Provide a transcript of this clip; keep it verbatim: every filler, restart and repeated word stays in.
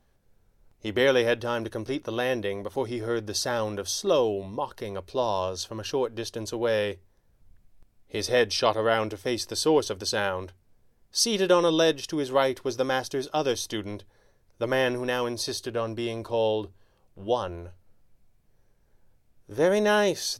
He barely had time to complete the landing before he heard the sound of slow, mocking applause from a short distance away. His head shot around to face the source of the sound. Seated on a ledge to his right was the master's other student, the man who now insisted on being called One. "Very nice,